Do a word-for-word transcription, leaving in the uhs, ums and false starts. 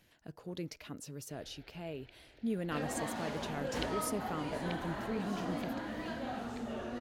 According to Cancer Research U K, new analysis by the charity also found that more than three hundred fifty